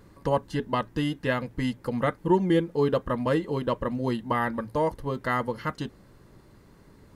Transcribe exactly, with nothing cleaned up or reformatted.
ตอดจิตบาตีเตียงปีกำรัดร่วมเมียนโอยดับประไมโอยดับประมวยบานบรรทอกเทวกาวังฮัดจิต